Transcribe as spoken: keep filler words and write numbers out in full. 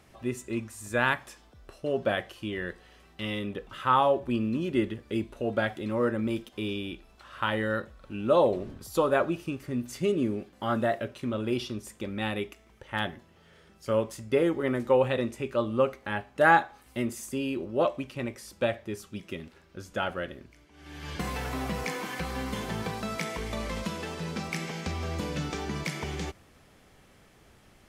this exact pullback here and how we needed a pullback in order to make a higher low so that we can continue on that accumulation schematic pattern. So today we're going to go ahead and take a look at that and see what we can expect this weekend. Let's dive right in.